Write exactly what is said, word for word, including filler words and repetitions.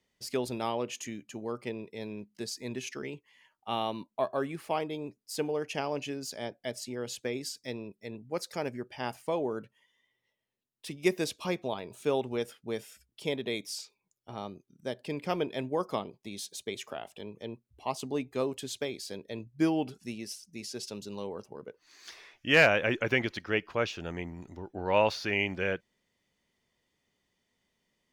skills and knowledge to to work in in this industry. Um, are, are you finding similar challenges at, at Sierra Space, and and what's kind of your path forward to get this pipeline filled with with candidates um, that can come and, and work on these spacecraft and, and possibly go to space and, and build these these systems in low Earth orbit? Yeah, I, I think it's a great question. I mean, we're, we're all seeing that